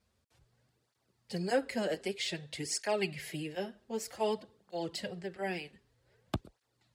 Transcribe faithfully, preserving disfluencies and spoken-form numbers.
The local addiction to sculling fever was called water on the brain.